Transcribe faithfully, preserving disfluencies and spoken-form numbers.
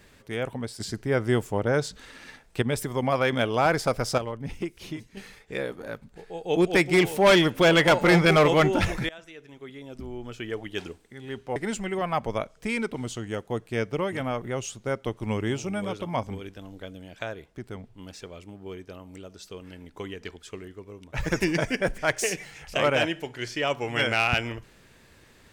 Έρχομαι στη Σιτία δύο φορές και μέσα στη βδομάδα είμαι Λάρισα, Θεσσαλονίκη. ε, ε, ούτε Γκίλφόιλ που έλεγα πριν δεν οργώνει. Όπου χρειάζεται για την οικογένεια του Μεσογειακού Κέντρου. Λοιπόν, ξεκινήσουμε λίγο ανάποδα. Τι είναι το Μεσογειακό Κέντρο, για, να, για όσους δεν το γνωρίζουν, να το μάθουν. Μπορείτε να μου κάνετε μια χάρη. Πείτε μου. Με σεβασμό μπορείτε να μου μιλάτε στον ελληνικό, γιατί έχω ψυχολογικό πρόβλημα. Εντάξει. Θα ήταν υποκρισία από μένα.